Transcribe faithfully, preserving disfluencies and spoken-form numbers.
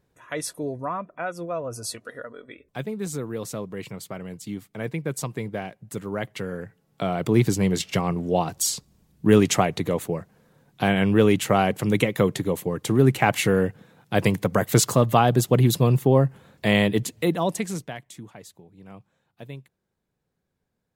high school romp as well as a superhero movie. I think this is a real celebration of Spider-Man's youth, and I think that's something that the director, uh, I believe his name is John Watts, really tried to go for, and really tried from the get-go to go for, to really capture, I think, the Breakfast Club vibe is what he was going for, and it it all takes us back to high school, you know? I think